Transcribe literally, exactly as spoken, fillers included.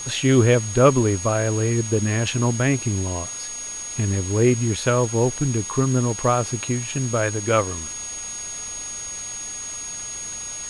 you have doubly violated the national banking laws and have laid yourself open to criminal prosecution by the government.